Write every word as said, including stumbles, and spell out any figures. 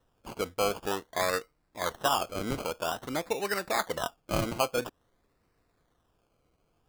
to bolster our, our thought on this with us, and that's what we're going to talk about. Um, how to